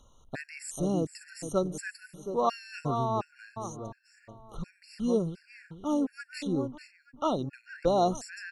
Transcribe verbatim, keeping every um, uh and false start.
said something wrong. Come here, I want you. I'm best.